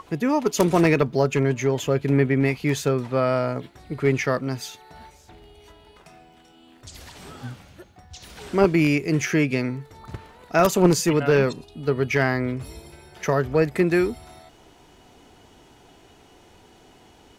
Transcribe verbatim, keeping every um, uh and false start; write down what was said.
I do hope at some point I get a bludgeoner jewel so I can maybe make use of uh, green sharpness. Might be intriguing. I also want to see what the the Rajang charge blade can do.